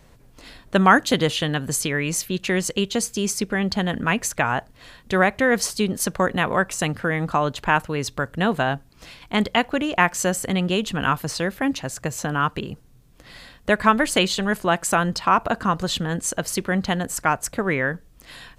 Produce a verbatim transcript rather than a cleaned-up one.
The March edition of the series features H S D Superintendent Mike Scott, Director of Student Support Networks and Career and College Pathways Brooke Nova, and Equity, Access, and Engagement Officer Francesca Sanapi. Their conversation reflects on top accomplishments of Superintendent Scott's career,